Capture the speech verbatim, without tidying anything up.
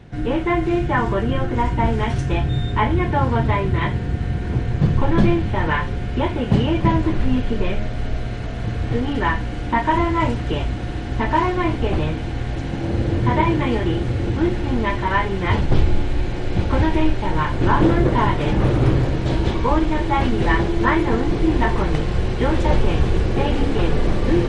芸山電車をご利用くださいましてありがとうございます。この電車は八瀬比叡山口行きです。次は宝ヶ池、宝ヶ池です。ただいまより運賃が変わります。この電車はワンマンカーです。お降りの際には前の運賃箱に乗車券、整理券、運